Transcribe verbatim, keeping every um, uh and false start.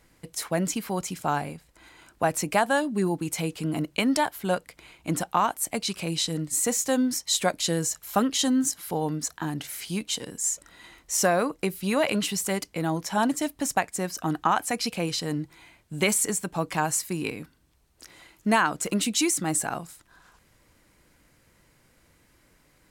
twenty forty-five, where together we will be taking an in-depth look into arts education systems, structures, functions, forms, and futures. So, if you are interested in alternative perspectives on arts education, this is the podcast for you. Now, to introduce myself,